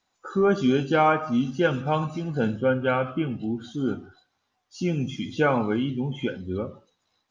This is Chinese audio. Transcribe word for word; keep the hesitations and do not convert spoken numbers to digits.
科学家及健康精神专家并不视性取向为一种选择。